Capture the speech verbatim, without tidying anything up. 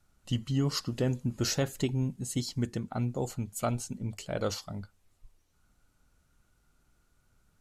Die Bio-Studenten beschäftigen sich mit dem Anbau von Pflanzen im Kleiderschrank.